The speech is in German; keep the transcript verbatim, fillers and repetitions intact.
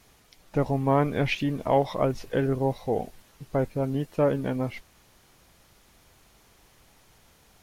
Der Roman erschien auch als El Rojo bei Planeta in einer